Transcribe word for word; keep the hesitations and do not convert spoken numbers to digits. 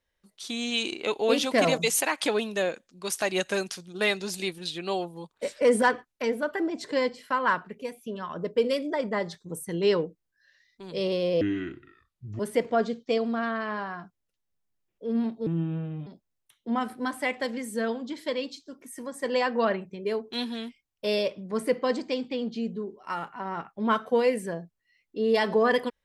Que eu hoje eu queria ver, Então, será que eu ainda gostaria tanto lendo os livros de novo? é exa- é exatamente o que eu ia te falar, porque assim, ó, dependendo da idade que você leu, Hum, você pode ter uma, um- um- uma, uma certa visão diferente do que se você lê agora, entendeu? uhum, É, você pode ter entendido a, a- uma coisa e agora